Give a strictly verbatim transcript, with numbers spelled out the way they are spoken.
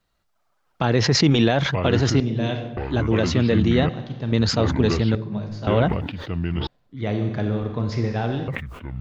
Parece similar, parece Parece, similar la parece duración del día. similar Aquí también está la oscureciendo duración como es del ahora día. Aquí también está. y hay un calor considerable.